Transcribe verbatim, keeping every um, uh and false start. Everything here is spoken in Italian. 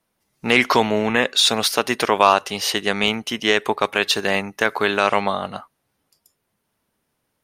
Nel comune sono stati trovati insediamenti di epoca precedente a quella romana.